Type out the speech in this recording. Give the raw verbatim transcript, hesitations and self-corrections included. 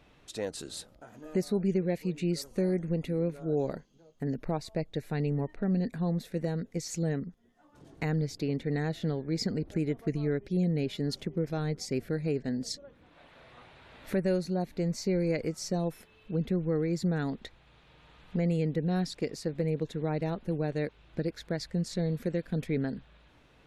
circumstances. This will be the refugees' third winter of war, and the prospect of finding more permanent homes for them is slim. Amnesty International recently pleaded with European nations to provide safer havens. For those left in Syria itself, winter worries mount. Many in Damascus have been able to ride out the weather, but express concern for their countrymen.